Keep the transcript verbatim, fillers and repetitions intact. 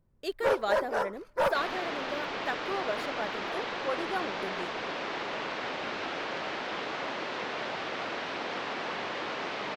ఇక్కడి వాతావరణం సాధారణంగా తక్కువ వర్షపాతంతో పొడిగా ఉంటుంది.